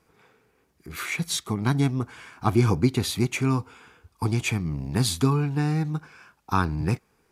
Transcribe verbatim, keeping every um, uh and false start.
Všecko na něm a v jeho bytě svědčilo o něčem nezdolném a ne...